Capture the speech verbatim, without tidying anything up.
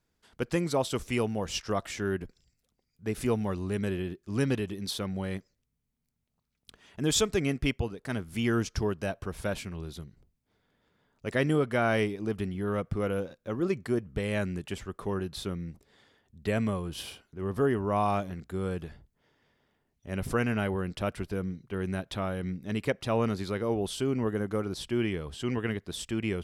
But things also feel more structured. They feel more limited, limited in some way. And there's something in people that kind of veers toward that professionalism. Like I knew a guy lived in Europe who had a, a really good band that just recorded some demos. They were very raw and good. And a friend and I were in touch with him during that time. And he kept telling us, he's like, oh, well, soon we're going to go to the studio. Soon we're going to get the studio